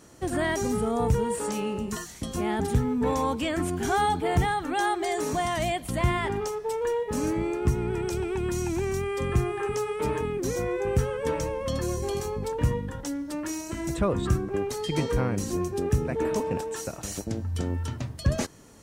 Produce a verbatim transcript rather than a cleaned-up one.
As echoes of the sea, Captain Morgan's coconut rum is where it's at. Mm-hmm. Toast to good times and that coconut stuff.